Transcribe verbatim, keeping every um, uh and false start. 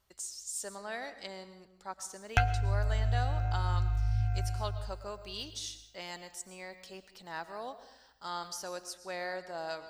It's similar in proximity to Orlando. Um, it's called Cocoa Beach, and it's near Cape Canaveral. Um, so it's where the